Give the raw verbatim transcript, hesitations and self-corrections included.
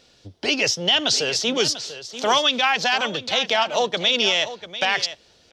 biggest nemesis. He was throwing guys at him to take out Hulkamania back